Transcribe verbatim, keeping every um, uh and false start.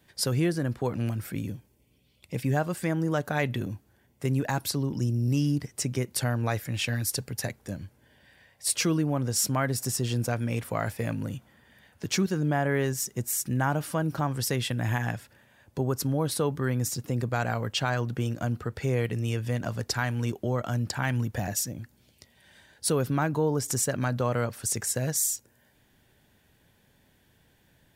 So here's an important one for you. If you have a family like I do, then you absolutely need to get term life insurance to protect them. It's truly one of the smartest decisions I've made for our family. The truth of the matter is, it's not a fun conversation to have, but what's more sobering is to think about our child being unprepared in the event of a timely or untimely passing. So if my goal is to set my daughter up for success,